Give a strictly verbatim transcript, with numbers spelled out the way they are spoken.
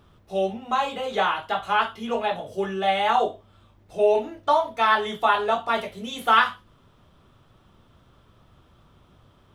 ผมไม่ได้อยากจะพักที่โรงแรมของคุณแล้วผมต้องการรีฟันแล้วไปจากที่นี่ซะ